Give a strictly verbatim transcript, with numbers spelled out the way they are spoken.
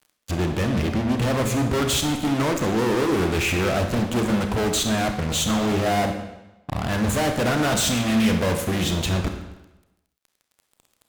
Had it been, maybe we'd have a few birds sneaking north a little earlier this year. I think given the cold snap and the snow we had, uh, and the fact that I'm not seeing any above freezing temperatures.